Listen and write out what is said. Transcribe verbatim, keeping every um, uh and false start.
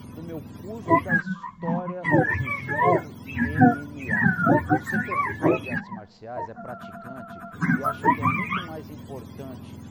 do meu curso da História do M M A. Você que é professor de artes marciais, é praticante e acha que é muito mais importante